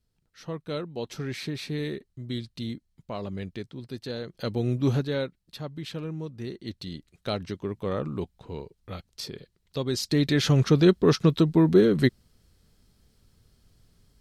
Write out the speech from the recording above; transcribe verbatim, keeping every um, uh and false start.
সরকার বছরের শেষে বিলটি পার্লামেন্টে তুলতে চায় এবং দুই হাজার ছাব্বিশ সালের মধ্যে এটি কার্যকর করার লক্ষ্য রাখছে। তবে স্টেটের সংসদে প্রশ্নোত্তর পূর্বে